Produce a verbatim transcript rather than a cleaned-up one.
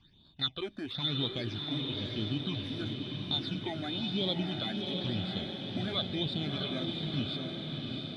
a proteção aos locais de cultos e serviços dias, assim como a inviolabilidade da crença. O relator, senhor advogado Feliz.